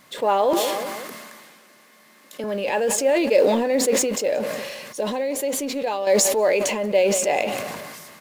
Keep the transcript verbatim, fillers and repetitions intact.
twelve. And when you add those together, you get one hundred sixty-two. So one hundred sixty-two dollars for a ten day stay.